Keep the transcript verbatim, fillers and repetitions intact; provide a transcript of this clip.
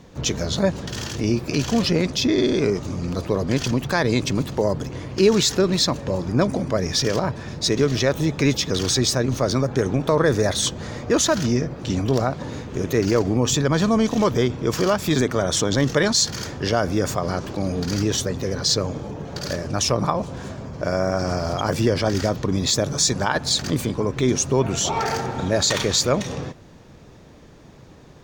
Né? E, e com gente, naturalmente, muito carente, muito pobre. Eu, estando em São Paulo e não comparecer lá, seria objeto de críticas. Vocês estariam fazendo a pergunta ao reverso. Eu sabia que, indo lá, eu teria alguma hostilidade, mas eu não me incomodei. Eu fui lá, fiz declarações à imprensa, já havia falado com o ministro da Integração é, Nacional, uh, havia já ligado para o Ministério das Cidades, enfim, coloquei-os todos nessa questão.